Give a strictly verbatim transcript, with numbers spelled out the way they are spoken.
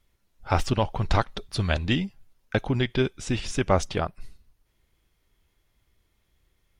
Hast du noch Kontakt zu Mandy?, erkundigte sich Sebastian.